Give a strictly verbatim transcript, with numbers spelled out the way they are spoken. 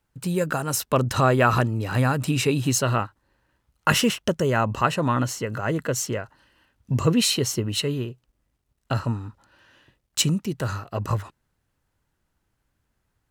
यक्षगानस्पर्धायाः न्यायाधीशैः सह अशिष्टतया भाषमाणस्य गायकस्य भविष्यस्य विषये अहं चिन्तितः अभवम्।